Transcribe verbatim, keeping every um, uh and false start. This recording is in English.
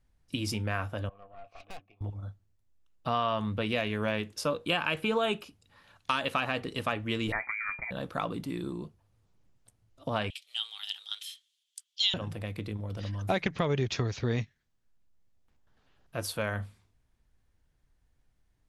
easy math. I don't know why I thought it'd be more. Um, but yeah, you're right. So yeah, I feel like I, if I had to, if I really had to, I'd probably do like no more than a month. Yeah. I don't think I could do more than a month. I could probably do two or three. That's fair.